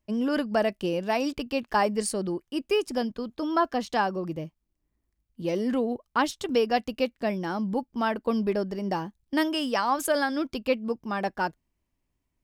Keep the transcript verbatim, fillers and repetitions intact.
ಬೆಂಗ್ಳೂರಿಗ್ ಬರಕ್ಕೆ rail ticket ಕಾಯ್ದಿರ್ಸೋದು ಇತ್ತೀಚ್ಗಂತೂ ತುಂಬಾ ಕಷ್ಟ ಆಗೋಗಿದೆ. ಎಲ್ರೂ ಅಷ್ಟ್ ಬೇಗ ಟಿಕೆಟ್‌ಗಳ್ನ ಬುಕ್ ಮಾಡ್ಕೊಂಡ್ಬಿಡೋದ್ರಿಂದ ನಂಗೆ ಯಾವ್ಸಲನೂ ಟಿಕೆಟ್ ಬುಕ್ ಮಾಡಕ್ಕಾಗ್ತಿಲ್ಲ.